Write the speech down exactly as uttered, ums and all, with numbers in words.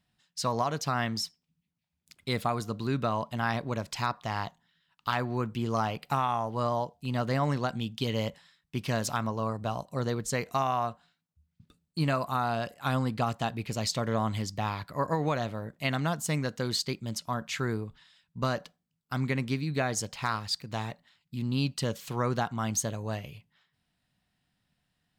So a lot of times, if I was the blue belt and I would have tapped that, I would be like, oh, well, you know, they only let me get it because I'm a lower belt. Or they would say, oh, you know, uh, I only got that because I started on his back or, or whatever. And I'm not saying that those statements aren't true, but I'm going to give you guys a task that you need to throw that mindset away.